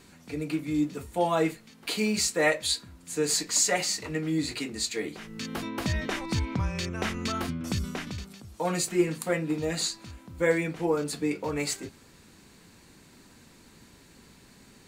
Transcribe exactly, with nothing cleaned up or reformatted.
I'm going to give you the five key steps to success in the music industry. Honesty and friendliness. Very important to be honest.